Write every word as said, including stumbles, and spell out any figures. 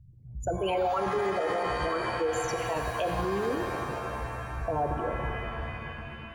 Something I don't want to do is I don't want this to have any audio.